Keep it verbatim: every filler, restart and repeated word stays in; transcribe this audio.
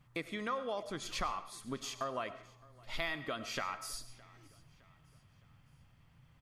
If you know Walter's chops, which are like handgun shots,